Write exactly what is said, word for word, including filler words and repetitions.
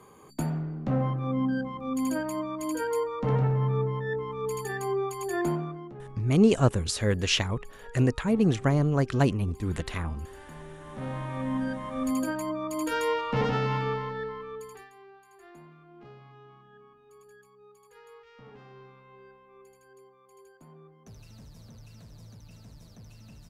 Many others heard the shout, and the tidings ran like lightning through the town.